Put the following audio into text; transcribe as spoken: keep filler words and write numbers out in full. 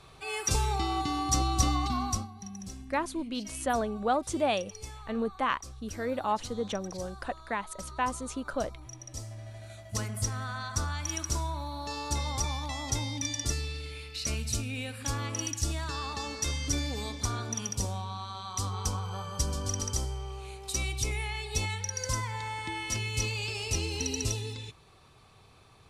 Grass will be selling well today, and with that, he hurried off to the jungle and cut grass as fast as he could.